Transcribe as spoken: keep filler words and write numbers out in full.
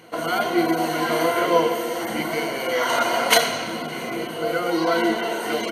y de un momento a otro vi que, pero igual